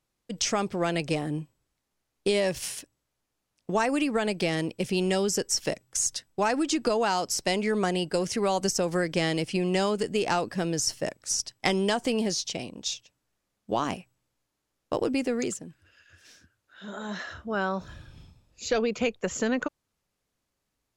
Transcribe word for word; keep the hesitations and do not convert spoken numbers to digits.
would Trump run again if, why would he run again if he knows it's fixed? Why would you go out, spend your money, go through all this over again if you know that the outcome is fixed and nothing has changed? Why? What would be the reason? Uh, well, shall we take the cynical